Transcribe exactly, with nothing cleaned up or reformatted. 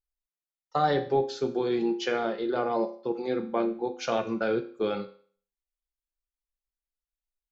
Тай боксу боюнча эл аралык турнир Бангкок шаарында өткөн.